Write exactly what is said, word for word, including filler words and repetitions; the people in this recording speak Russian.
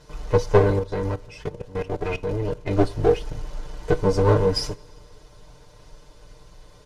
поставлено взаимоотношения между гражданином и государством, так называемый суд.